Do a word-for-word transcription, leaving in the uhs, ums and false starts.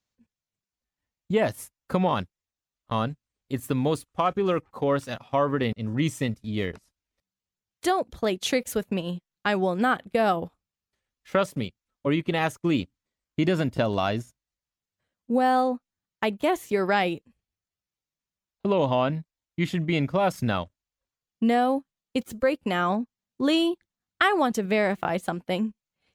Yes, come on, hon. It's the most popular course at Harvard in, in recent years. Don't play tricks with me. I will not go. Trust me, or you can ask Lee. He doesn't tell lies. Well, I guess you're right. Hello, hon. You should be in class now. No, it's break now. Lee, I want to verify something.